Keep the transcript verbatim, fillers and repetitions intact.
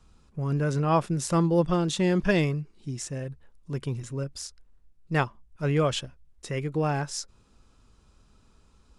"One doesn't often stumble upon champagne," he said, licking his lips. "Now, Alyosha, take a glass."